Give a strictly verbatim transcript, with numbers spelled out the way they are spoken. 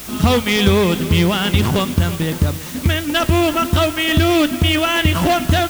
قومي لود میوانی خۆم تەم بێکەم من نەبوومە قومي لود میوانی خۆم تەم